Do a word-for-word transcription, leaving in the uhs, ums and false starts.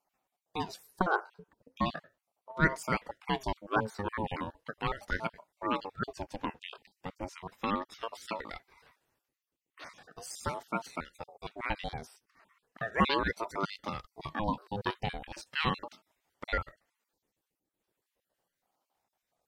It's fun. Once like the painting runs around you, the birds they have already painted to that end, but this will very carefully. It was so frustrating, it really is. I really wanted to delete that, what I want to do is bad.